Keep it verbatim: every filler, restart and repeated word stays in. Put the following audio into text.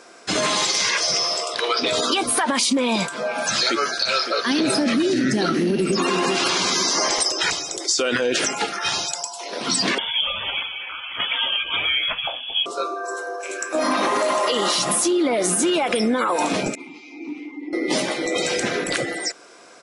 Jetzt aber schnell! Ein Verbündeter wurde getötet. Sein Held. Ich ziele sehr genau.